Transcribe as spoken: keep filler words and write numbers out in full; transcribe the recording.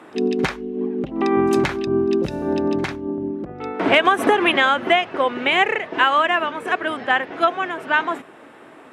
Hemos terminado de comer, ahora vamos a preguntar cómo nos vamos.